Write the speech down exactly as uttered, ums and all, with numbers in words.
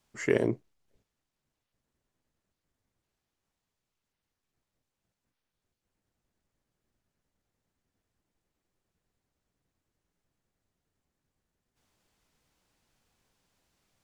Schön.